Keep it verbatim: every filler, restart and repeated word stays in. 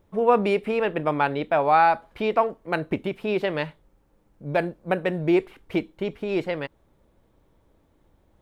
พูดว่าบีฟพี่มันเป็นประมาณนี้แปลว่าพี่ต้องมันผิดที่พี่ใช่ไหมมันมันเป็นบีฟผิดที่พี่ใช่ไหม